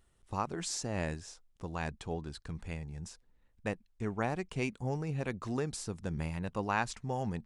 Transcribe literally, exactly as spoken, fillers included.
Father says, the lad told his companions, that Eradicate only had a glimpse of the man at the last moment